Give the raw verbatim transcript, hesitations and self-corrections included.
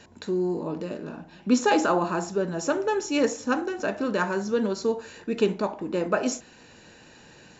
to all that lah. Besides our husband lah, sometimes yes, sometimes I feel their husband also we can talk to them, but it's